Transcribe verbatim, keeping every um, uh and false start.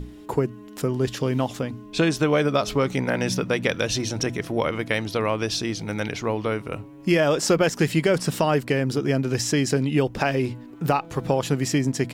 quid for literally nothing. So is the way that that's working then is that they get their season ticket for whatever games there are this season and then it's rolled over? Yeah, so basically if you go to five games at the end of this season, you'll pay that proportion of your season ticket